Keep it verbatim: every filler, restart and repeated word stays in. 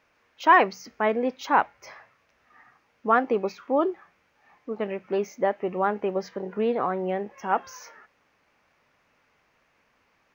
Chives finely chopped. one tablespoon. We can replace that with one tablespoon green onion tops.